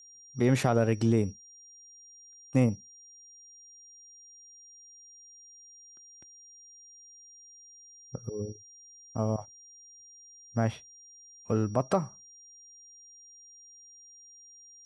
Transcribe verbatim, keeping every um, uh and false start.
بيمشي على رجلين. اتنين. اه. آه، ماشي. والبطة.